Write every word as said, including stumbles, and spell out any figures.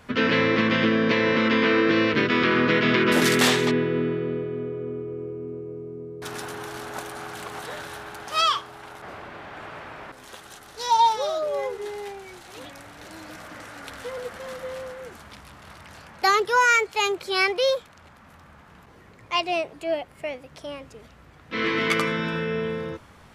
Don't you want some candy? I didn't do it for the candy.